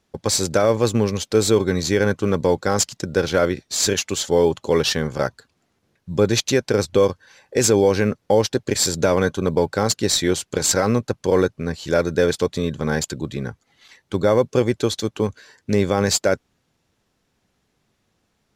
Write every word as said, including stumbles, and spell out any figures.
Европа създава възможността за организирането на балканските държави срещу своя отколешен враг. Бъдещият раздор е заложен още при създаването на Балканския съюз през ранната пролет на хиляда деветстотин и дванадесета година. Тогава правителството на Иване Стачев